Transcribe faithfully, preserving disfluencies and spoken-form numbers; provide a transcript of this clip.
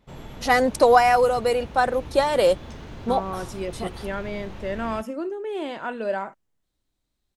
cento euro per il parrucchiere? Boh, No, sì, cioè, effettivamente. No, secondo me, allora,